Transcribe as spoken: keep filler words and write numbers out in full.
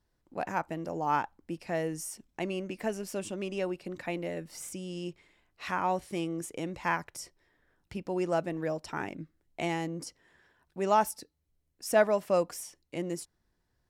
what happened a lot because, I mean, because of social media, we can kind of see how things impact people we love in real time. And we lost several folks in this